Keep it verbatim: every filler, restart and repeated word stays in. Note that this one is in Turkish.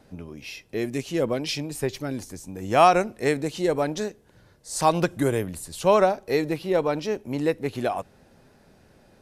bu iş. Evdeki yabancı şimdi seçmen listesinde. Yarın evdeki yabancı sandık görevlisi. Sonra evdeki yabancı milletvekili ad.